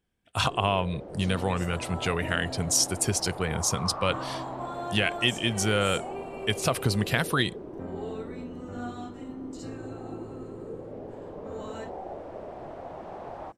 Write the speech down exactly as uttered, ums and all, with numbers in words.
Um, you never want to be mentioned with Joey Harrington statistically in a sentence, but yeah, it, it's uh, it's tough because McCaffrey.